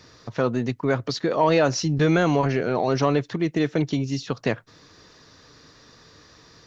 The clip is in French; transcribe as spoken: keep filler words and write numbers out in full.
à faire des découvertes. Parce que, oh, regarde, si demain, moi, je- j'enlève tous les téléphones qui existent sur Terre,